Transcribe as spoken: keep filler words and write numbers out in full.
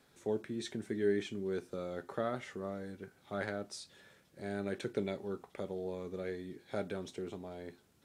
four-piece configuration with uh, crash, ride, hi-hats, and I took the network pedal uh, that I had downstairs on my